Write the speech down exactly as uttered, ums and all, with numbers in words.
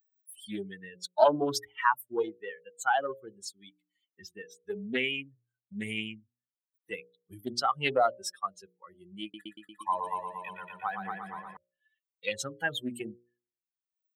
few minutes, almost halfway there. The title for this week is this, the main, main thing. We've been talking about this concept for unique calling and our primary calling. And sometimes we can